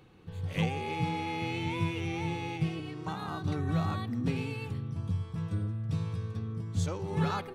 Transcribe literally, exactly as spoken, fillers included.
Hey, mama, rock me, so rock